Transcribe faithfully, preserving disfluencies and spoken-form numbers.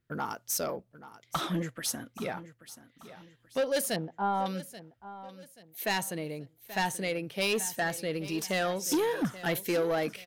or not. So or not. A hundred percent. Yeah. Hundred percent. Yeah. But listen, um, listen, um, fascinating, fascinating case, fascinating details. Yeah. I feel like